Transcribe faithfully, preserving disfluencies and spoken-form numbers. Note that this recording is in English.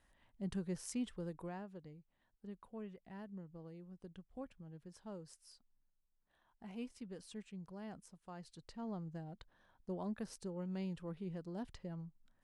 and took his seat with a gravity that accorded admirably with the deportment of his hosts. A hasty but searching glance sufficed to tell him that, though Uncas still remained where he had left him,